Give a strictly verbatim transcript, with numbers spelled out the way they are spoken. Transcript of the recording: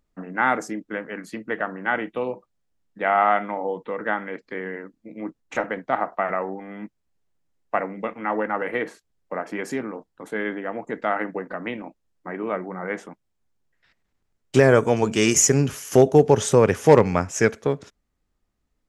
caminar, simple, el simple caminar y todo, ya nos otorgan este, muchas ventajas para, un, para un, una buena vejez, por así decirlo. Entonces, digamos que estás en buen camino, no hay duda alguna de eso. Claro, como que dicen foco por sobre forma, ¿cierto?